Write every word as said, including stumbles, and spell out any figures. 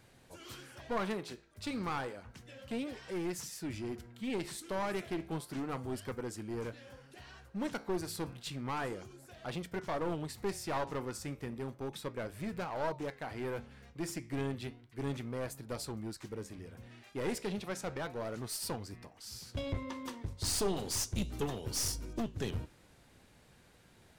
Bom, gente, Tim Maia, quem é esse sujeito? Que história que ele construiu na música brasileira? Muita coisa sobre Tim Maia. A gente preparou um especial para você entender um pouco sobre a vida, a obra e a carreira desse grande, grande mestre da soul music brasileira. E é isso que a gente vai saber agora no Sons e Tons. Sons e Tons, o tempo.